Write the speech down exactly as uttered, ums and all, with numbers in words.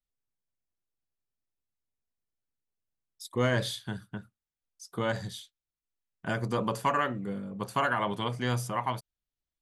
سكواش. سكواش. انا كنت بتفرج بتفرج على بطولات ليها الصراحه.